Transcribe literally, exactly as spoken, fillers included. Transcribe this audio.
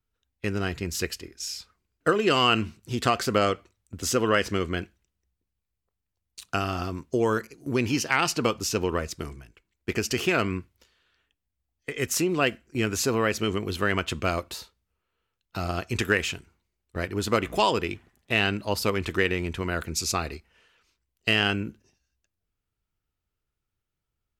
in the nineteen sixties. Early on, he talks about the civil rights movement, um, or when he's asked about the civil rights movement, because to him, it seemed like, you know, the civil rights movement was very much about uh, integration, right? It was about equality and also integrating into American society. And